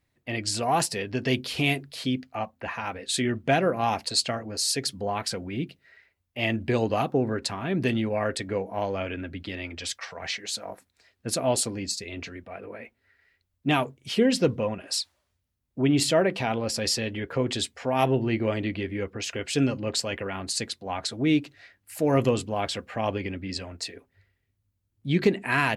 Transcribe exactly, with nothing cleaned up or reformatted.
and exhausted that they can't keep up the habit. So you're better off to start with six blocks a week and build up over time than you are to go all out in the beginning and just crush yourself. This also leads to injury, by the way. Now, here's the bonus. When you start at Catalyst, I said your coach is probably going to give you a prescription that looks like around six blocks a week. Four of those blocks are probably going to be zone two. You can add